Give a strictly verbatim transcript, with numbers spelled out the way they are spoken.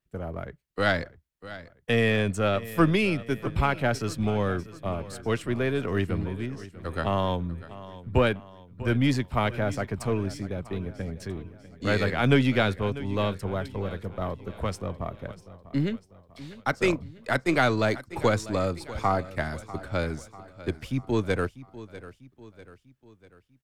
that I like. Right. Right. And uh, for me, the, the podcast is more uh, sports related or even movies. Okay. Um, but the music podcast, I could totally see that being a thing too. Right. Yeah. Like I know you guys both love to wax poetic about the Questlove podcast. Mm-hmm. I think I think I like Questlove's podcast because the people that are people that are people that are people that are